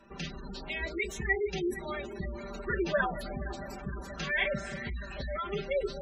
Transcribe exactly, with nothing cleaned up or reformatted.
And make sure everything's going pretty well. Alright? On your feet.